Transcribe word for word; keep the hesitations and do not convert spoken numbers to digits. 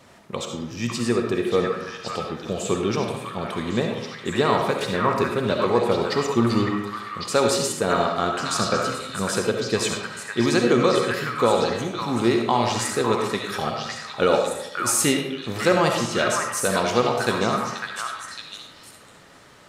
Lorsque vous utilisez votre téléphone en tant que console de jeu, entre guillemets, eh bien en fait finalement le téléphone n'a pas le droit de faire autre chose que le jeu. Donc ça aussi c'est un, un truc sympathique dans cette application. Et vous avez le mode record, vous pouvez enregistrer votre écran. Alors c'est vraiment efficace, ça marche vraiment très bien.